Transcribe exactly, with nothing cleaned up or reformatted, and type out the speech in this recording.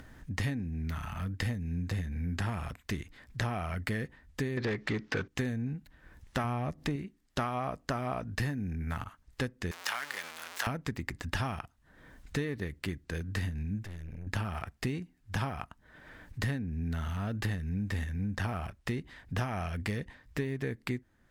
Then na then then da ti da ge te re ki te ten da ti da da then na te te da ge na da ti ki te da te re ki te then then da ti da then na then then da ti da ge te re ki